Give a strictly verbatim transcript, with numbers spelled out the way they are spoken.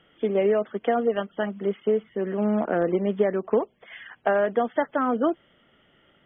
qu'il y a eu entre quinze et vingt-cinq blessés selon euh, les médias locaux. Euh, dans certains autres